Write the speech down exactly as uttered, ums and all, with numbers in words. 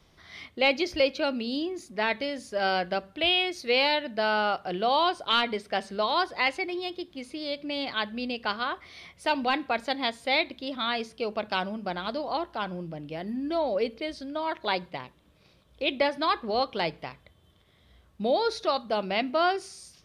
Legislature means that is uh, the place where the laws are discussed. Laws ऐसे नहीं है कि किसी एक ने आदमी ने कहा, some one person has said कि हाँ इसके ऊपर कानून बना दो और कानून बन गया. No, it is not like that. It does not work like that. Most of the members